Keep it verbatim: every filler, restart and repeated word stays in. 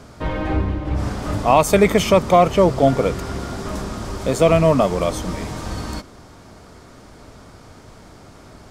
Ասելիքս շատ կարճ է ու կոնկրետ։ Այս արեն օրն է, որ ասում էի։